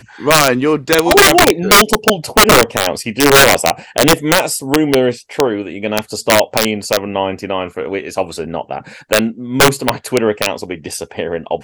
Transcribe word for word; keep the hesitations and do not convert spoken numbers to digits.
Ryan, you're devil. Oh, wait, multiple Twitter accounts. You do realise that. And if Matt's rumour is true that you're going to have to start paying seven ninety-nine for it, it's obviously not that, then most of my Twitter accounts will be disappearing, obviously.